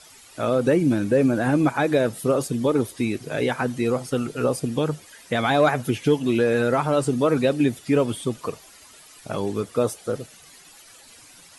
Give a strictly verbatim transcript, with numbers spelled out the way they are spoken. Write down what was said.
اه دايما دايما اهم حاجه في راس البر فطير. اي حد يروح سل- راس البر. يعني معايا واحد في الشغل آه، راح راس البر جاب لي فطيره بالسكر او بالكاستر.